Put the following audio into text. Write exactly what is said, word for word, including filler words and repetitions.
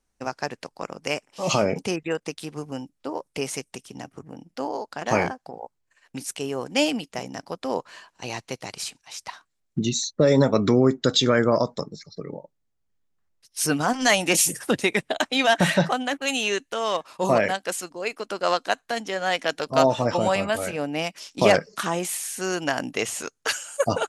分かるところで、はい。定量的部分と定説的な部分とかはい。ら、こう、見つけようね、みたいなことをあやってたりしました。実際なんかどういった違いがあったんですか、それは。つまんないんですよ、それが。今、こんな風に言うと、お、はい。なんかすごいことが分かったんじゃないかとかああ、はいはい思いますはいはい。よね。いや、はい。回数なんです。